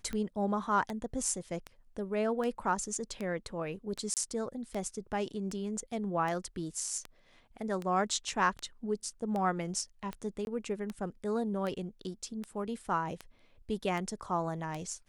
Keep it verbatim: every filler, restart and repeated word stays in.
Between Omaha and the Pacific, the railway crosses a territory which is still infested by Indians and wild beasts, and a large tract which the Mormons, after they were driven from Illinois in eighteen forty-five, began to colonize.